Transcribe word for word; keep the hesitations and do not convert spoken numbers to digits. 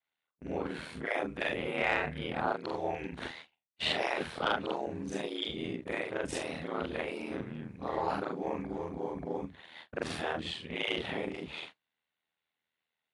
والجردل يعني عندهم مش عارف عندهم زي دايرة سحر ولا ايه، مرة واحدة جون جون جون جون، متفهمش ايه الحاجة دي.